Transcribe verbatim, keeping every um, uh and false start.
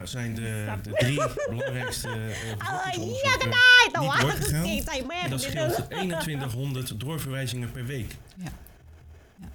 zijn de, de drie belangrijkste bevolkingsonderzoeken niet doorgegaan. En dat scheelt eenentwintighonderd doorverwijzingen per week. Ja.